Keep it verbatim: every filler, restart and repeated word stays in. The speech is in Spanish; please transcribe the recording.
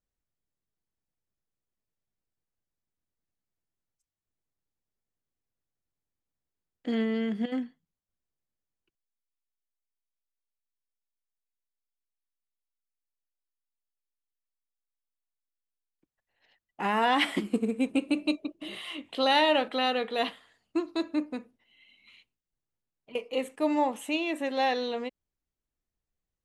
Ujú. Ah, claro, claro, claro. E- Es como, sí, esa es la, la